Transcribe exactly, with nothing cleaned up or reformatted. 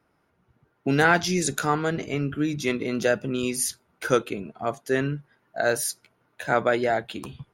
Unagi is a common ingredient in Japanese cooking, often as kabayaki.